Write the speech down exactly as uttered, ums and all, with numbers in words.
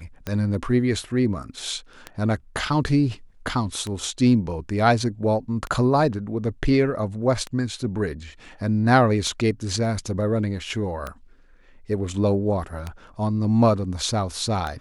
than in the previous three months, and a county council steamboat, the Isaac Walton, collided with a pier of Westminster Bridge and narrowly escaped disaster by running ashore. It was low water on the mud on the south side.